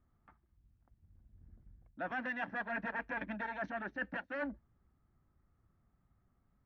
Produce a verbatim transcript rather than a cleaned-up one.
L'avant-dernière fois qu'on était resté avec une délégation de sept personnes,